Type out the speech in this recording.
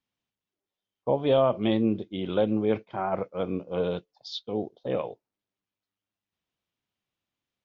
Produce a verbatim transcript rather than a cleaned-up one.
Cofia mynd i lenwi'r car yn y Tesco lleol.